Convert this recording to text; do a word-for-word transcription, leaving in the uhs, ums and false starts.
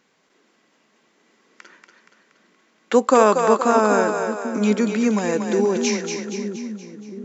Только пока нелюбимая дочь.